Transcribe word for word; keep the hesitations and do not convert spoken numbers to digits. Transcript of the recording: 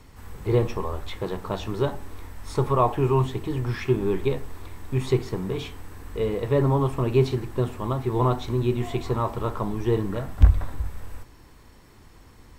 direnç olarak çıkacak karşımıza. sıfır nokta altı yüz on sekiz güçlü bir bölge. yüz seksen beş. E, efendim ondan sonra geçildikten sonra Fibonacci'nin yedi yüz seksen altı rakamı üzerinde